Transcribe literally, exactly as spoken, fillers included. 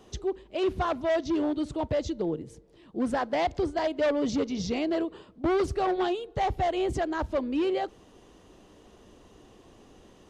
em favor de um dos competidores. Os adeptos da ideologia de gênero buscam uma interferência na família